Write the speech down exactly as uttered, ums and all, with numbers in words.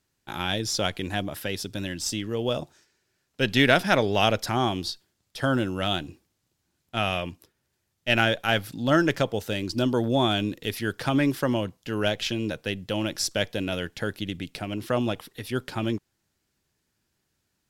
eyes so I can have my face up in there and see real well. But dude, I've had a lot of toms turn and run. Um, and I, I've learned a couple things. Number one, if you're coming from a direction that they don't expect another turkey to be coming from, like if you're coming,